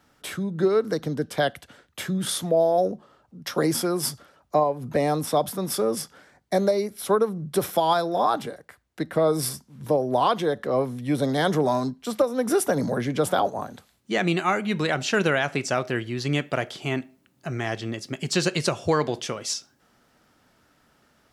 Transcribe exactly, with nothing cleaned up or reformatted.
too good. They can detect too small traces of banned substances. And they sort of defy logic because the logic of using nandrolone just doesn't exist anymore, as you just outlined. Yeah, I mean, arguably, I'm sure there are athletes out there using it, but I can't imagine it's it's just it's a horrible choice.